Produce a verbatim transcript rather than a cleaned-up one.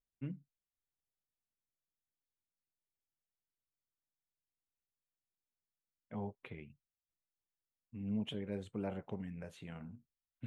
¿Mm? Ok, muchas gracias por la recomendación.